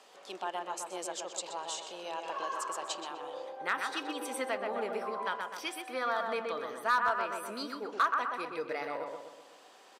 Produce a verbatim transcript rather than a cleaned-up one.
Tím pádem vlastně zašlo přihlášky a takhle vždycky začínáme. Návštěvníci si tak mohli vychutnat tři skvělé dny plné zábavy, smíchu a taky dobrého